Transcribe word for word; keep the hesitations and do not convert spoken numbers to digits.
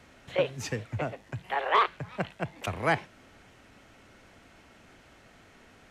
Sì. Sì. Terrà. Terrà.